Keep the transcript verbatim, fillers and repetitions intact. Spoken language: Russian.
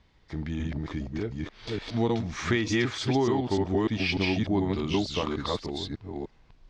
В фейсе в слой около двухтысячного года до Христова.